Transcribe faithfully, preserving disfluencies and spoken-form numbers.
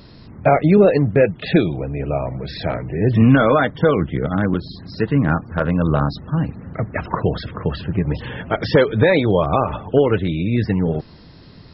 Uh, you were in bed too when the alarm was sounded? No, I told you. I was sitting up having a last pipe. Uh, of course, of course, forgive me. Uh, so there you are, all at ease in your